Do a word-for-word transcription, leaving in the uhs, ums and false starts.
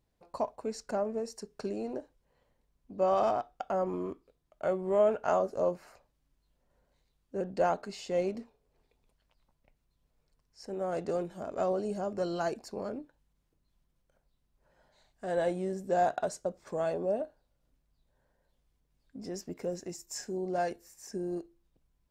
cut crease canvas to clean, but um I run out of the darker shade, so now I don't have, I only have the light one, and I use that as a primer just because it's too light to